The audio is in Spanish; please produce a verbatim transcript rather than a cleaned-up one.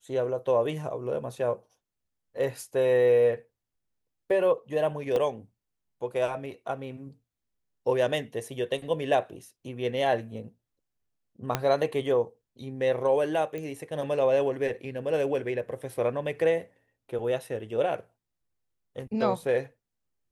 Sí, hablo todavía, hablo demasiado. Este, pero yo era muy llorón, porque a mí, a mí, obviamente, si yo tengo mi lápiz y viene alguien más grande que yo y me roba el lápiz y dice que no me lo va a devolver y no me lo devuelve y la profesora no me cree, ¿qué voy a hacer? Llorar. No, Entonces,